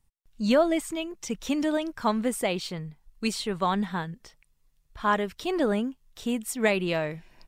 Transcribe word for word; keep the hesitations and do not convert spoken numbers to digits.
You're listening to Kinderling Conversation with Siobhan Hunt, part of Kinderling Kids Radio.